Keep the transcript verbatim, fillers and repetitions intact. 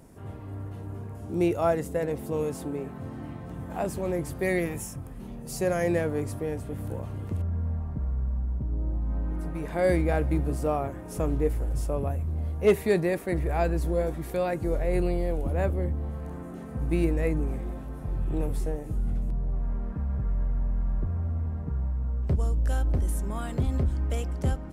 Meet artists that influence me. I just want to experience shit I ain't never experienced before. To be heard, you gotta be bizarre, something different. So like, if you're different, if you're out of this world, if you feel like you're an alien, whatever, be an alien. You know what I'm saying? Woke up this morning, baked up